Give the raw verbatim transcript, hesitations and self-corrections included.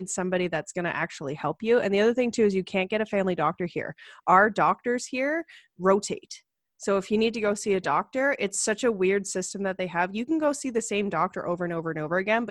somebody that's going to actually help you. And the other thing too is you can't get a family doctor here. Our doctors here rotate. So if you need to go see a doctor, it's such a weird system that they have. You can go see the same doctor over and over and over again, but